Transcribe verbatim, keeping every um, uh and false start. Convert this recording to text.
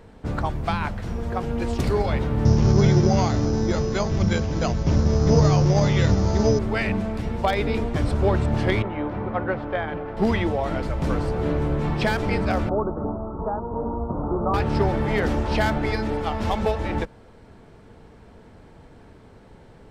Come back, come destroy who you are. You're built for this stuff. You are a warrior. You will win. Fighting and sports train you to understand who you are as a person. Champions are motivated. Champions do not show fear. Champions are humble and